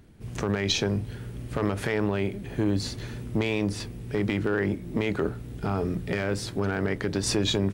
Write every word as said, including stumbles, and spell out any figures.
information from a family whose means may be very meager, um, as when I make a decision